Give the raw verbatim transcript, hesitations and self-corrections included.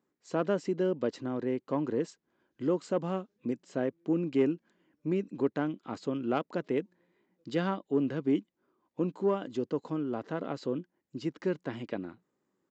ᱥᱟᱫᱟᱥᱤᱫᱟᱹ ᱵᱟᱪᱷᱱᱟᱣ ᱨᱮ ᱠᱚᱝᱜᱨᱮᱥ ᱞᱳᱠᱥᱚᱵᱷᱟ ᱢᱤᱫᱥᱟᱭ ᱯᱩᱱ ᱜᱮᱞ ᱢᱤᱫ ᱜᱚᱴᱟᱝ ᱟᱥᱚᱱ ᱞᱟᱵ ᱠᱟᱛᱮᱫ, ᱡᱟᱦᱟᱸ ᱩᱱ ᱫᱷᱟᱹᱵᱤᱡ ᱩᱱᱠᱩᱣᱟᱜ ᱡᱚᱛᱚᱠᱷᱚᱱ ᱞᱟᱛᱟᱨ ᱟᱥᱚᱱ ᱡᱤᱛᱠᱟᱹᱨ ᱛᱟᱦᱮᱸ ᱠᱟᱱᱟ ᱾